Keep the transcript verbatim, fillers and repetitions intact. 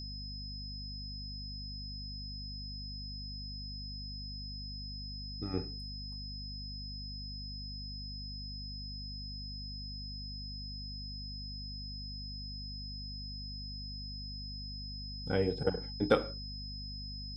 مم. ايوه تمام. انت